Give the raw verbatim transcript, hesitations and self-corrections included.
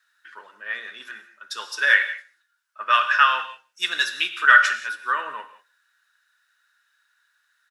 April and May, and even until today, about how even as meat production has grown over